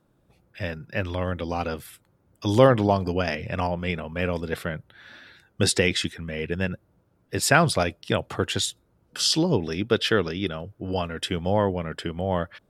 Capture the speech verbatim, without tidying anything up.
and and learned a lot of learned along the way, and all you know made all the different mistakes you can make, and then it sounds like you know purchased slowly but surely, you know one or two more, one or two more,